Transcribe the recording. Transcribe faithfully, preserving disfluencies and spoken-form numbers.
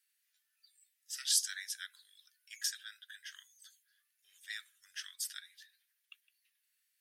Such studies are called excitant-controlled or vehicle-controlled studies.